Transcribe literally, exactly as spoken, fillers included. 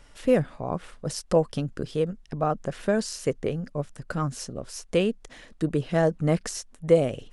Virchow was talking to him about the first sitting of the Council of State to be held next day.